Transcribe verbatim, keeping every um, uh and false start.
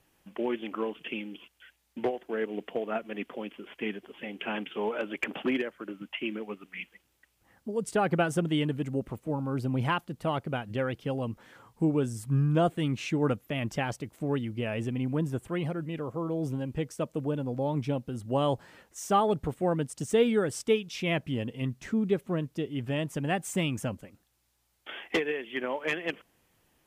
boys and girls teams both were able to pull that many points at state at the same time. So as a complete effort as a team, it was amazing. Well, let's talk about some of the individual performers, and we have to talk about Derek Hillam, who was nothing short of fantastic for you guys. I mean, he wins the three hundred meter hurdles and then picks up the win in the long jump as well. Solid performance. To say you're a state champion in two different events, I mean, that's saying something. It is, you know, and, and